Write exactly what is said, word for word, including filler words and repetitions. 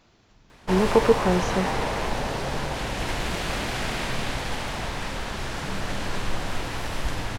Ну, попытайся.